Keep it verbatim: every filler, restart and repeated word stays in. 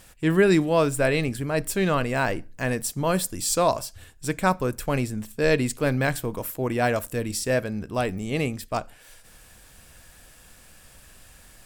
It really was that innings. We made two ninety-eight, and it's mostly sauce. There's a couple of twenties and thirties. Glenn Maxwell got forty-eight off thirty-seven late in the innings, but